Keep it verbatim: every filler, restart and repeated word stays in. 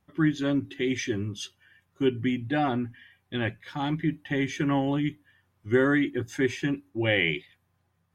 representations could be done in a computationally very efficient way.